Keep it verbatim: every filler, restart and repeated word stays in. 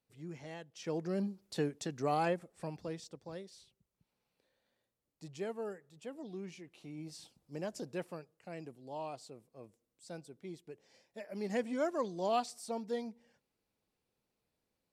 if you had children to, to drive from place to place, did you ever did you ever lose your keys? I mean, that's a different kind of loss of, of sense of peace. But, I mean, have you ever lost something